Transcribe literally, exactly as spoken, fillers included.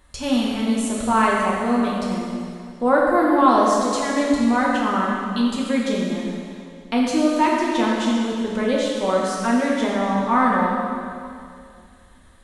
obtain any supplies at Wilmington, Lord Cornwallis determined to march on into Virginia, and to effect a junction with the British force under General Arnold.